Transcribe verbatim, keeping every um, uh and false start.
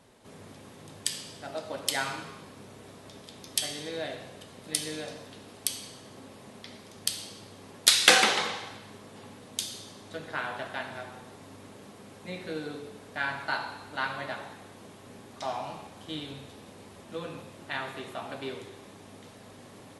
แล้วก็กดย้ำไปเรื่อยๆเรื่อยๆจนขาจับกันครับนี่คือการตัดรางไฟดับของครีมรุ่น แอล สี่สิบสอง ดับเบิลยู